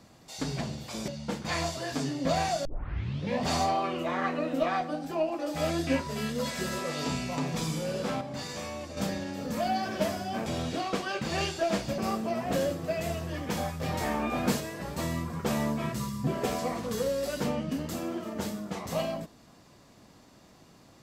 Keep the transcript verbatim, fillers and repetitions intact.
A whole lot of loving's gonna make it real good. Come with me, there's somebody, baby. Yes, I'm ready.